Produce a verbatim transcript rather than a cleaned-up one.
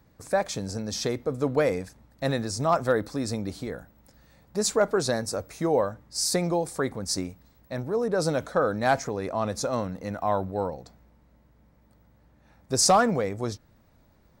imperfections in the shape of the wave, and it is not very pleasing to hear. This represents a pure, single frequency and really doesn't occur naturally on its own in our world. The sine wave was